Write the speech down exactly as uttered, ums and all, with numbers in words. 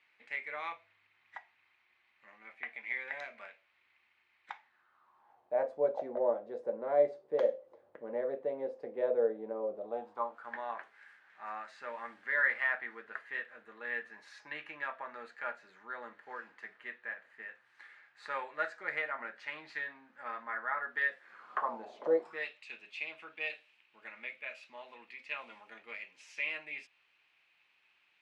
Take it off. I don't know if you can hear that, but that's what you want. Just a nice fit. When everything is together, you know, the lids don't come off. Uh, so I'm very happy with the fit of the lids, and sneaking up on those cuts is real important to get that fit. So let's go ahead. I'm going to change in uh, my router bit from the straight bit to the chamfer bit. We're going to make that small little detail, and then we're going to go ahead and sand these.